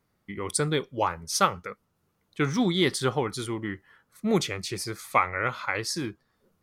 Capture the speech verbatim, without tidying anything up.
有针对晚上的就入夜之后的自助率，目前其实反而还是